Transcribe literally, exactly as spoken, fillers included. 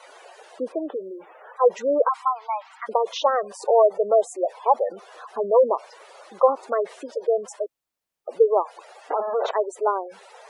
Bethinkingly, I drew up my legs, and by chance or the mercy of heaven, I know not, got my feet against the, the rock on which I was lying.